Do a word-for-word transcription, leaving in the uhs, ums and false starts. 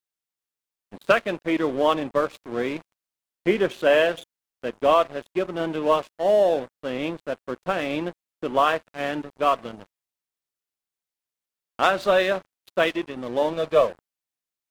In Second Peter one in verse three, Peter says that God has given unto us all things that pertain to life and godliness. Isaiah stated in the long ago